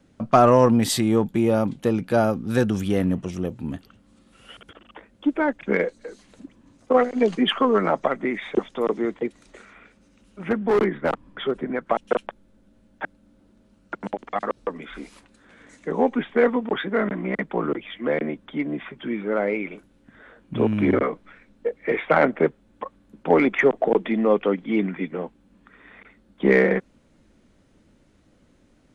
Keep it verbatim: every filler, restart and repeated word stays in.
παρόρμηση η οποία τελικά δεν του βγαίνει όπως βλέπουμε? Κοιτάξτε, τώρα είναι δύσκολο να απαντήσεις αυτό, διότι δεν μπορείς να πεις ότι είναι παρόρμηση. Εγώ πιστεύω πως ήταν μια υπολογισμένη κίνηση του Ισραήλ, το mm. οποίο αισθάνεται πολύ πιο κοντινό το κίνδυνο, και